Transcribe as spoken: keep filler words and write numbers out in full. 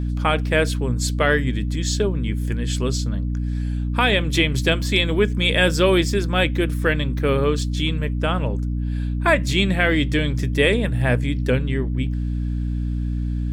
Podcast will inspire you to do so when you finish listening. Hi, I'm James Dempsey, and with me, as always, is my good friend and co-host, Gene McDonald. Hi, Gene. How are you doing today, and have you done your week?